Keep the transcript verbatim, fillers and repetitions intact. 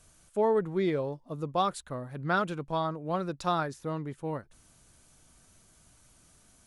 forward wheel of the boxcar had mounted upon one of the ties thrown before it.